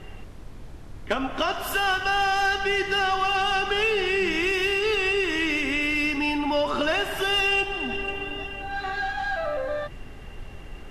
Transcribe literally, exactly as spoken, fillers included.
كم قد سما بدوامه من مخلص